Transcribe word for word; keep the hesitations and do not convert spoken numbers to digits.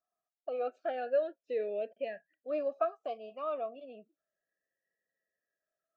哎呦，猜了这么久，我的天，我以为我放生你那么容易，你